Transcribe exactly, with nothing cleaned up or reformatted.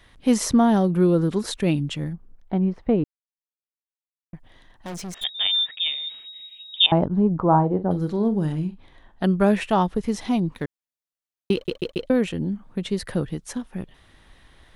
His smile grew a little stranger, and his face, as he quietly glided a little away and brushed off with his handkerchief the aversion which his coat had suffered.